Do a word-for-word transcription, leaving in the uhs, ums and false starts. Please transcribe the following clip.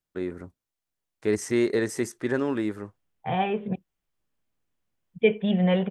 livro. Que ele se, ele se inspira no livro. É esse mesmo, detetive, né? Ele